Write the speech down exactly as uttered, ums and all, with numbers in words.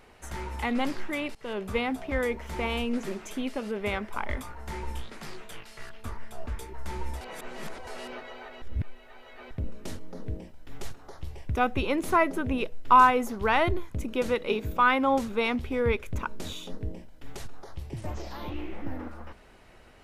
and then create the vampiric fangs and teeth of the vampire. Dot the insides of the eyes red to give it a final vampiric touch.